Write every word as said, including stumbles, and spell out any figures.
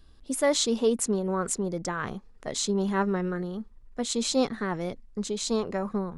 He says she hates me and wants me to die, that she may have my money, but she shan't have it, and she shan't go home.